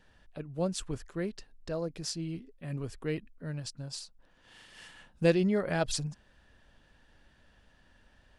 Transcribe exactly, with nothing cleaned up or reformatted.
at once with great delicacy and with great earnestness, that in your absence